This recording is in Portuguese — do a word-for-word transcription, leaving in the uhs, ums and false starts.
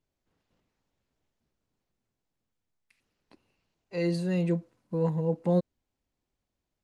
Eles vendem o, o, o pão